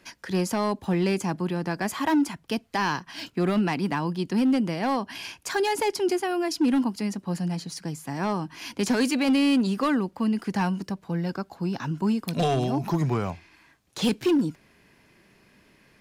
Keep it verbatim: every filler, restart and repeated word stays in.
그래서 벌레 잡으려다가 사람 잡겠다 이런 말이 나오기도 했는데요. 천연살충제 사용하시면 이런 걱정에서 벗어나실 수가 있어요. 근데 저희 집에는 이걸 놓고는 그 다음부터 벌레가 거의 안 보이거든요. 어, 그게 뭐예요? 계피입니다.